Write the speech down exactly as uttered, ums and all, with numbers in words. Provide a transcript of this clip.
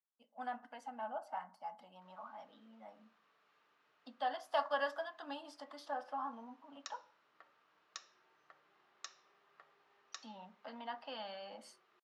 una empresa me habló, o sea, ya entregué mi hoja de vida y, y tales. ¿Te acuerdas cuando tú me dijiste que estabas trabajando en un pueblito? Sí, pues mira que es